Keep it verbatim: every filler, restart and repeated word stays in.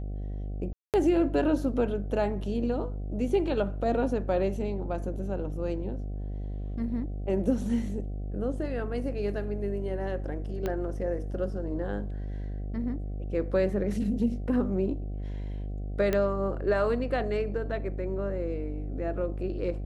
Ha sido el perro súper tranquilo. Dicen que los perros se parecen bastante a los dueños. Uh-huh. Entonces, no sé, mi mamá dice que yo también de niña era tranquila, no hacía destrozo ni nada. Uh-huh. Y que puede ser que se parezca a mí. Pero la única anécdota que tengo de, de a Rocky es